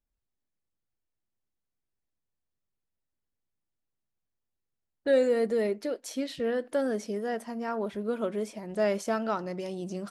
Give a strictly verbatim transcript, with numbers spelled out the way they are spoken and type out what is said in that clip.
对对对，就其实邓紫棋在参加《我是歌手》之前，在香港那边已经